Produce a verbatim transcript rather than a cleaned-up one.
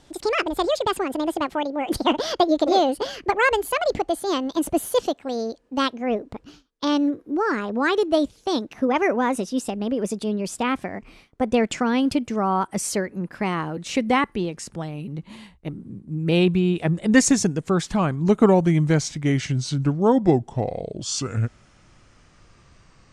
It just came up and it said, here's your best ones. And they listed about forty words here that you could use. But Robin, somebody put this in, and specifically that group. And why? Why did they think, whoever it was, as you said, maybe it was a junior staffer, but they're trying to draw a certain crowd? Should that be explained? And maybe, and this isn't the first time. Look at all the investigations into robocalls.